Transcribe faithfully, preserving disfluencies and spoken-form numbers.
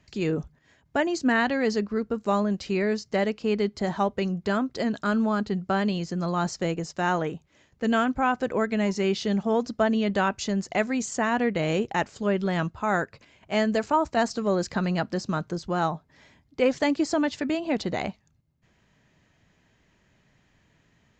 rescue. Bunnies Matter is a group of volunteers dedicated to helping dumped and unwanted bunnies in the Las Vegas Valley. The nonprofit organization holds bunny adoptions every Saturday at Floyd Lamb Park, and their fall festival is coming up this month as well. Dave, thank you so much for being here today.